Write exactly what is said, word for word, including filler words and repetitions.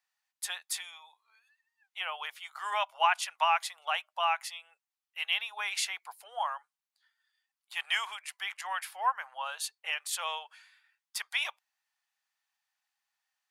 to, to, you know, if you grew up watching boxing, like boxing in any way, shape, or form, you knew who Big George Foreman was. And so to be a